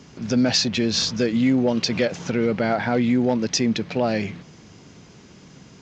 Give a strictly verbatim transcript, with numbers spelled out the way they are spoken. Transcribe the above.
the messages that you want to get through about how you want the team to play.